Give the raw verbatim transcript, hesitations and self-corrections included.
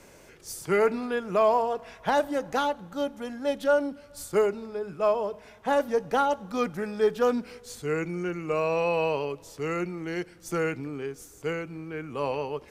Certainly, Lord, have you got good religion? Certainly, Lord, have you got good religion? Certainly, Lord, certainly, certainly, certainly, Lord.